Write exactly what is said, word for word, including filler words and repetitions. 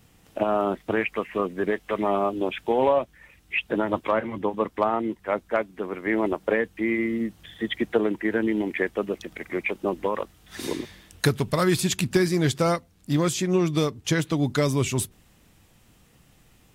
а, среща с директор на, на школа. Ще направим добър план как, как да вървим напред и всички талентирани момчета да се приключат на отбора. Сигурно. Като прави всички тези неща, имаш ли нужда, често го казваш,